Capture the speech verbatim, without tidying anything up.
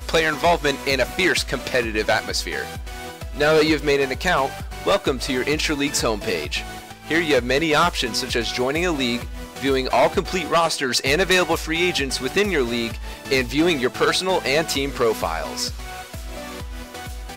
player involvement, and a fierce competitive atmosphere. Now that you've made an account, welcome to your Intraleagues homepage. Here you have many options such as joining a league, viewing all complete rosters and available free agents within your league, and viewing your personal and team profiles.